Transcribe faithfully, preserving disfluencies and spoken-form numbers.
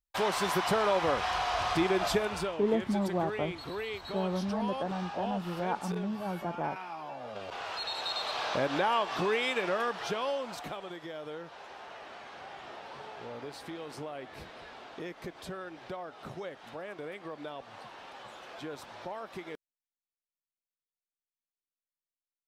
Forces the turnover. DiVincenzo gives it to Green. Green going strong. And now Green and Herb Jones coming together. Well, this feels like it could turn dark quick. Brandon Ingram now just barking at